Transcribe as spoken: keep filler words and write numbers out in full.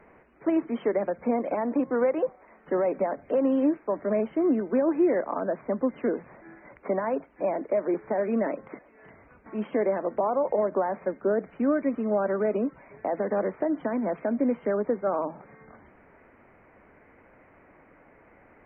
Please be sure to have a pen and paper ready to write down any useful information you will hear on A Simple Truth tonight and every Saturday night. Be sure to have a bottle or glass of good, pure drinking water ready, as our daughter Sunshine has something to share with us all.